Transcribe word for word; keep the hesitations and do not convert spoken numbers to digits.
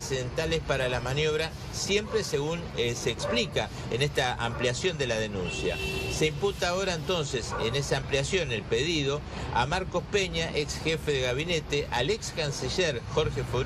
accidentales para la maniobra, siempre según eh, se explica en esta ampliación de la denuncia. Se imputa ahora entonces, en esa ampliación, el pedido a Marcos Peña, ex jefe de gabinete, al ex canciller Jorge Fauré,